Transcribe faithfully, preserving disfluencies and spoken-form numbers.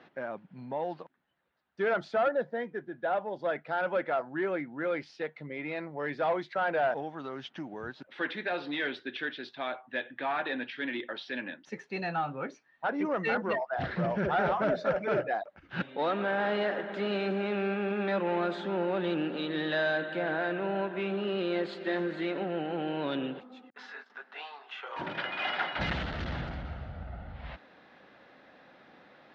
uh, mold. Dude, I'm starting to think that the Devil's like kind of like a really, really sick comedian where he's always trying to over those two words. For two thousand years, the church has taught that God and the Trinity are synonyms. sixteen and onwards. How do you remember all that, bro? I, I'm so good at that. وَمَا يَأْتِيهِم مِّن رَّسُولٍ إِلَّا كَانُوا بِهِ يَسْتَهْزِئُونَ. This is the Dean Show.